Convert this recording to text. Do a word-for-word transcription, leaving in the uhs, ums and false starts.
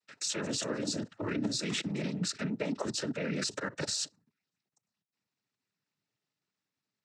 service-oriented organization meetings, and banquets of various purpose.